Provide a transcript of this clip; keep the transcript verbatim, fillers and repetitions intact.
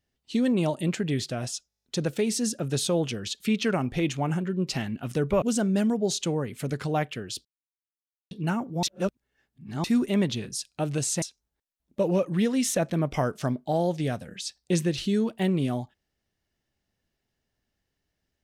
Hugh and Neil introduced us to the faces of the soldiers featured on page one hundred ten of their book. It was a memorable story for the collectors. Not one, no two images of the same. But what really set them apart from all the others is that Hugh and Neil